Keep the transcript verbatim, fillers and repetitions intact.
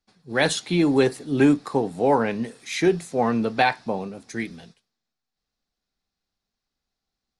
Rescue with leucovorin should form the backbone of treatment.